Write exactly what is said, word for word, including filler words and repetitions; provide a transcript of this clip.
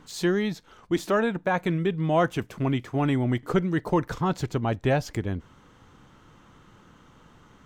series. We started it back in mid-March of twenty twenty when we couldn't record concerts at my desk again.